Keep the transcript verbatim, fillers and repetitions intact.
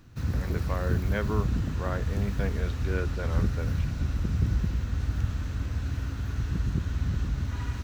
And if I never write anything as good, then I'm finished.